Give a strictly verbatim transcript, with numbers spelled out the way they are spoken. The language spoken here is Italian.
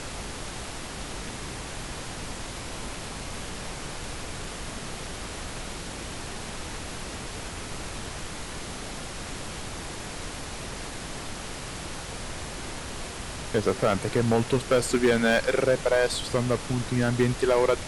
Esattamente, che molto spesso viene represso stando appunto in ambienti lavorativi